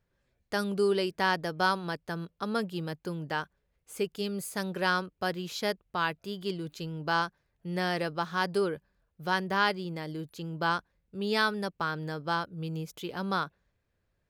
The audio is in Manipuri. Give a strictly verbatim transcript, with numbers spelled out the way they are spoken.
ꯇꯪꯗꯨ ꯂꯩꯇꯥꯗꯕ ꯃꯇꯝ ꯑꯃꯒꯤ ꯃꯇꯨꯡꯗ ꯁꯤꯛꯀꯤꯝ ꯁꯪꯒ꯭ꯔꯥꯝ ꯄꯔꯤꯁꯗ ꯄꯥꯔꯇꯤꯒꯤ ꯂꯨꯆꯤꯡꯕ ꯅꯔ ꯕꯍꯥꯗꯨꯔ ꯚꯥꯟꯗꯥꯔꯤꯅ ꯂꯨꯆꯤꯡꯕ ꯃꯤꯌꯥꯝꯅ ꯄꯥꯝꯅꯕ ꯃꯤꯅꯤꯁꯇ꯭ꯔꯤ ꯑꯃ